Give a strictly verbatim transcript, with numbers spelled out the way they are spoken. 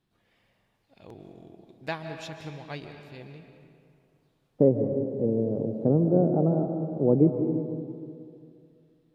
او دعم بشكل معين، فاهمني؟ فاهم. آه، والكلام ده انا واجهته